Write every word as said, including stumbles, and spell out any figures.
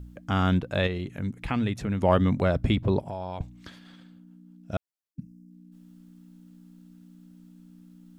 and a um, can lead to an environment where people are